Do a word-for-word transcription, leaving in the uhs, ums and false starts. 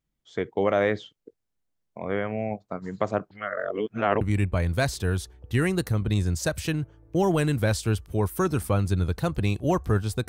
se cobra de eso. No debemos también pasar por una agregarlo. Claro. Distributed by investors during the company's inception or when investors pour further funds into the company or purchase the